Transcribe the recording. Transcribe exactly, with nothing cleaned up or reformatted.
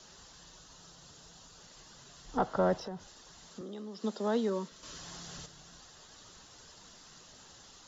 А Катя? Мне нужно твое.